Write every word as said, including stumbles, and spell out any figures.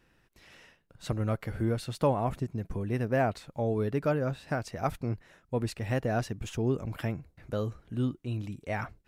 Som du nok kan høre, så står afsnittene på lidt af hvert, og det gør det også her til aften, hvor vi skal have deres episode omkring, hvad lyd egentlig er.